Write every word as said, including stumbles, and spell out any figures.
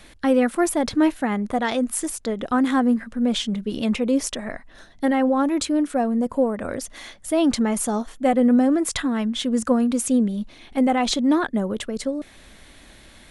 I therefore said to my friend that I insisted on having her permission to be introduced to her, and I wandered to and fro in the corridors, saying to myself that in a moment's time she was going to see me, and that I should not know which way to look.